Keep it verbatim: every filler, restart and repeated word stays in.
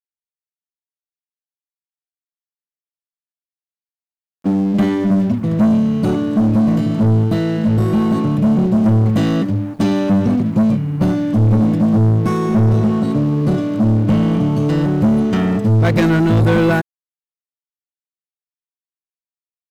Back in another life.